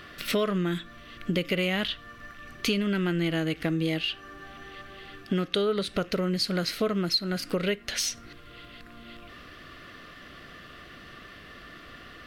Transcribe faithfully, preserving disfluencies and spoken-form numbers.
forma de crear tiene una manera de cambiar. No todos los patrones o las formas son las correctas.